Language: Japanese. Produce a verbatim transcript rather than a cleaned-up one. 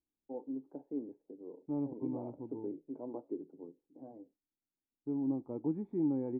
お難しいんですけど、なるほど、なるほど。ちょっと頑張っているところですね。はい。でもなんかご自身のやり